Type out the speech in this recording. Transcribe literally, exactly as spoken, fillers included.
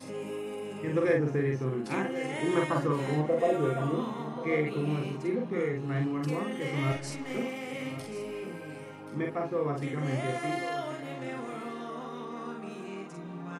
Siento que esa serie sobre el chile. Y me pasó con otra película también, que como ese estilo, que es nueve uno uno, que es una... Me pasó básicamente así.